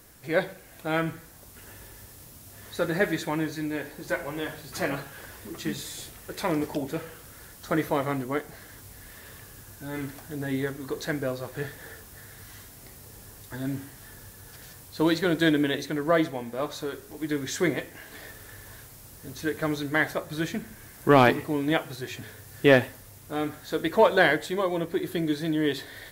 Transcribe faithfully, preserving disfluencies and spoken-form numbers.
Here, um, so the heaviest one is in the is that one there, it's a tenner, which is a ton and a quarter, twenty-five hundred weight, um, and they uh, we've got ten bales up here. Um, so what he's going to do in a minute, he's going to raise one bale. So what we do, we swing it until it comes in mouth up position. Right. What we call in the up position. Yeah. Um, so it'd be quite loud, so you might want to put your fingers in your ears.